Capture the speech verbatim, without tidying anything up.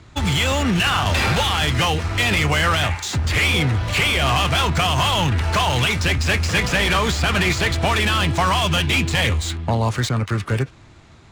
You now. Why go anywhere else? Team Kia of El Cajon. Call eight six six, six eight zero, seven six four nine for all the details. All offers on approved credit.